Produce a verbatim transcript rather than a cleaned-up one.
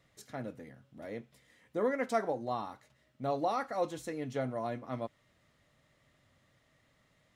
It's kind of there, right? Then we're going to talk about Locke. Now, Locke, I'll just say in general, I'm, I'm a